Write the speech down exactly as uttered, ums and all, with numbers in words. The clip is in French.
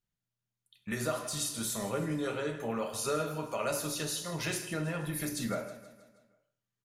Les artistes sont rémunérés pour leurs œuvres par l'association gestionnaire du festival.